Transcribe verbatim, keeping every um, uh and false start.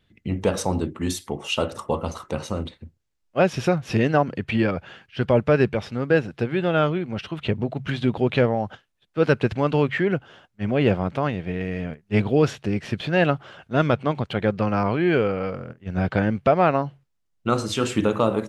Une personne de plus pour chaque trois quatre personnes. Ouais, c'est ça, c'est énorme. Et puis, euh, je te parle pas des personnes obèses. T'as vu dans la rue, moi je trouve qu'il y a beaucoup plus de gros qu'avant. Toi, t'as peut-être moins de recul, mais moi, il y a vingt ans, il y avait les gros, c'était exceptionnel, hein. Là, maintenant, quand tu regardes dans la rue, euh, il y en a quand même pas mal, hein. Non, c'est sûr, je suis d'accord avec